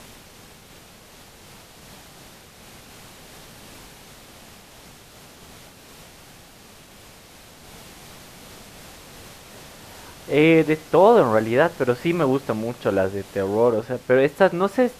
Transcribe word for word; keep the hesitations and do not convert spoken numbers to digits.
Eh, de todo en realidad, pero sí me gustan mucho las de terror, o sea, pero estas no sé